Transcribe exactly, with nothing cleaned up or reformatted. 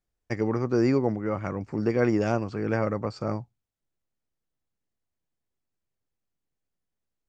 Es que por eso te digo, como que bajaron full de calidad, no sé qué les habrá pasado.